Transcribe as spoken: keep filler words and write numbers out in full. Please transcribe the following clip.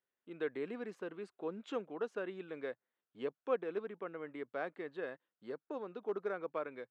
இந்த delivery service கொஞ்சம் கூட சரியில்லைங்க. எப்ப டெலிவரி பண்ண வேண்டிய பேக்கேஜ எப்ப வந்து கொடுக்கறாங்க பாருங்க.